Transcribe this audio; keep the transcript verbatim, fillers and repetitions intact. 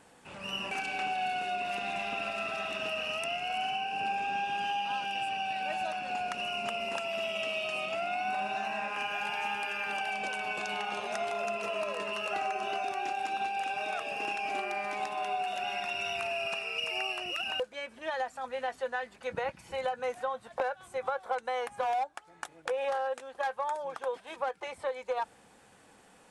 Bienvenue à l'Assemblée nationale du Québec, c'est la maison du peuple, c'est votre maison et euh, nous avons aujourd'hui voté solidaire.